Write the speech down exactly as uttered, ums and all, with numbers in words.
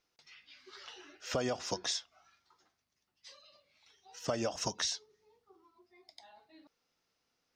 Firefox. Firefox.